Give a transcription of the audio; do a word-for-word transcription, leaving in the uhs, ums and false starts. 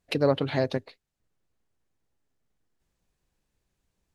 كده بقى طول حياتك.